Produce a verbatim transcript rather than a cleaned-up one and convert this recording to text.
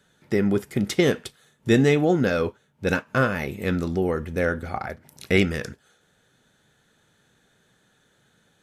them with contempt, then they will know that I am the Lord their God. Amen.